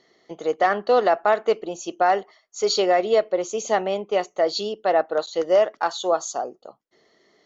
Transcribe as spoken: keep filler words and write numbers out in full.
Entretanto, la parte principal se llegaría precisamente hasta allí para proceder a su asalto.